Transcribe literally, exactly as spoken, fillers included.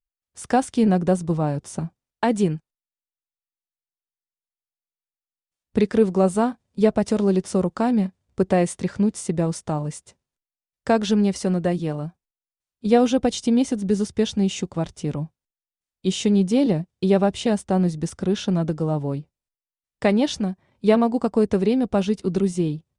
Сказки иногда сбываются. Один. Прикрыв глаза, я потерла лицо руками, пытаясь стряхнуть с себя усталость. Как же мне все надоело. Я уже почти месяц безуспешно ищу квартиру. Еще неделя, и я вообще останусь без крыши над головой. Конечно, я могу какое-то время пожить у друзей,